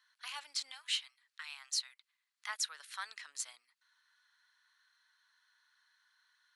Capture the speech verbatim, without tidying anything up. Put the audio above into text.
I haven't a notion, I answered. That's where the fun comes in.